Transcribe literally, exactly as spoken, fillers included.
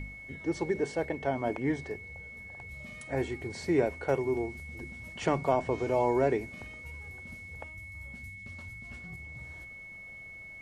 This will be the second time I've used it. As you can see, I've cut a little chunk off of it already.